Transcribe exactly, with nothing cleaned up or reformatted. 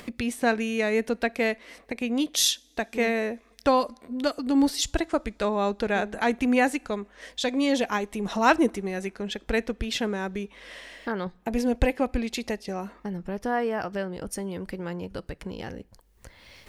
písali a je to také, také nič, také... To, no, no musíš prekvapiť toho autora aj tým jazykom. Však nie, že aj tým, hlavne tým jazykom, však preto píšeme, aby, aby sme prekvapili čitateľa. Áno, preto aj ja veľmi oceňujem, keď má niekto pekný jazyk.